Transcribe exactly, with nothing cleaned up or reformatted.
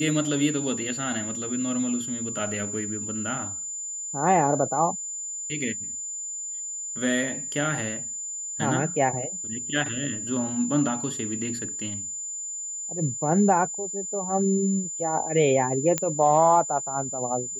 ये मतलब ये तो बहुत ही आसान है, मतलब नॉर्मल उसमें बता दिया कोई भी बंदा। हाँ यार बताओ। ठीक है। वह क्या है है ना? हाँ क्या है। वह क्या है जो हम बंद आंखों से भी देख सकते हैं? अरे बंद आंखों से तो हम क्या, अरे यार ये तो बहुत आसान सवाल